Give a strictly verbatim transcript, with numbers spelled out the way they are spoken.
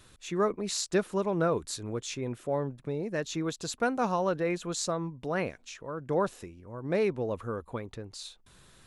She wrote me stiff little notes in which she informed me that she was to spend the holidays with some Blanche or Dorothy or Mabel of her acquaintance.